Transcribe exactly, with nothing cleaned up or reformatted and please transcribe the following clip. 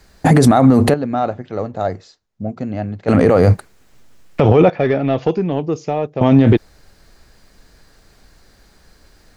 احجز معاه ونتكلم معاه على فكرة، لو انت عايز ممكن يعني نتكلم، ايه رأيك؟ طب هقول لك حاجة، أنا فاضي النهاردة الساعة تمانية.